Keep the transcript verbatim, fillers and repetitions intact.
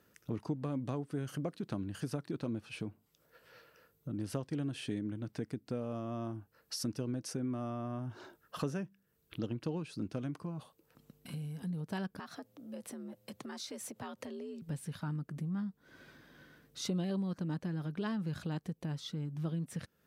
אבל באו וחיבקתי אותם, אני חיזקתי אותם איפשהו. אני עזרתי לאנשים לנתק את הסנטר מעצם החזה, להרים את הראש, זה נתן להם כוח. אני רוצה לקחת בעצם את מה שסיפרת לי בשיחה המקדימה, שמהר מאוד עמדת על הרגליים והחלטת שדברים צריכים